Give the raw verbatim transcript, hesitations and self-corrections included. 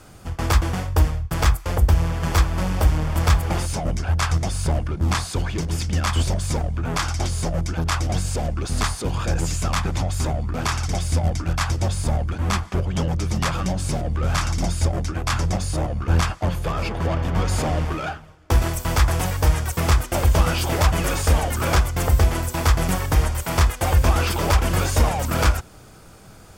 Ensemble, ensemble, nous saurions si bien tous ensemble. Ensemble, ensemble, ce serait si simple d'être ensemble. Ensemble, ensemble, nous pourrions devenir un ensemble. Ensemble, ensemble, enfin je crois il me semble. Enfin je crois il me semble. Enfin je crois il me semble.